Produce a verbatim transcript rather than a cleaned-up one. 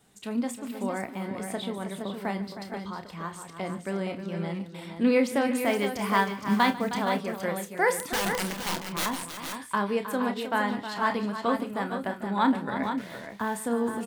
joined us before and is such a wonderful friend to the podcast and brilliant human. And we are so excited to have Mike Wartella here for his first time on the podcast. Uh, we had so much fun chatting with both of them about The Wanderer. Uh, so